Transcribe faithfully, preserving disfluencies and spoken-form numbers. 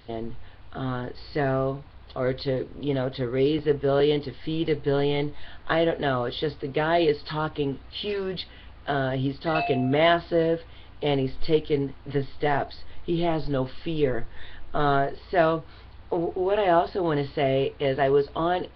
And uh, so, or to, you know, to raise a billion, to feed a billion. I don't know. It's just the guy is talking huge. Uh, he's talking massive, and he's taking the steps. He has no fear. Uh, so what I also want to say is I was on